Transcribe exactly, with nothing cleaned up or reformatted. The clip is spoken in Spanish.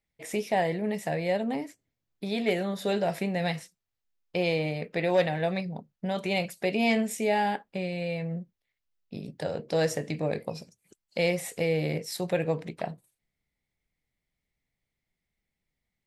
exija de lunes a viernes y le dé un sueldo a fin de mes. Eh, pero bueno, lo mismo, no tiene experiencia eh, y todo, todo ese tipo de cosas. Es eh, súper complicado.